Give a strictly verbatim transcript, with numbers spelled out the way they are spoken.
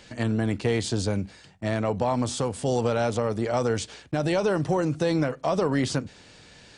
in many cases, and, and Obama's so full of it, as are the others. Now, the other important thing, the other recent